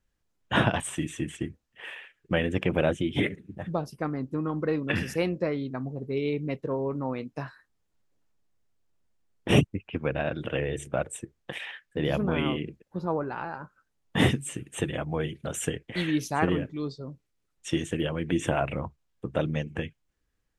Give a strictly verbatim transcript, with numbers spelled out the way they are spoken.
Ah, sí, sí, sí. Imagínense que fuera así. Básicamente un hombre de uno sesenta y la mujer de metro noventa. Que fuera al revés, parce. Eso es Sería una muy, cosa volada sí, sería muy, no sé, y bizarro sería, incluso. sí, sería muy bizarro, totalmente.